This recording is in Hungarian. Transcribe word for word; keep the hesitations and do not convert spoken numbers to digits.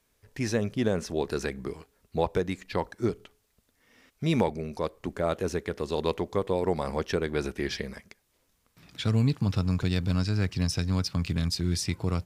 tizenkilenc volt ezekből, ma pedig csak öt. Mi magunk adtuk át ezeket az adatokat a román hadsereg vezetésének. És arról mit mondhatunk, hogy ebben az ezerkilencszáznyolcvankilenc őszi